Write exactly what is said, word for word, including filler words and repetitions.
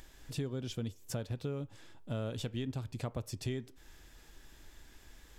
Theoretisch, wenn ich die Zeit hätte. Äh, ich habe jeden Tag die Kapazität,